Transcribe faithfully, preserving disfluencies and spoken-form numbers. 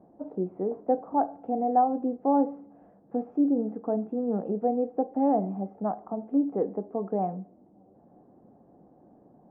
cases, the court can allow divorce proceeding to continue even if the parent has not completed the program.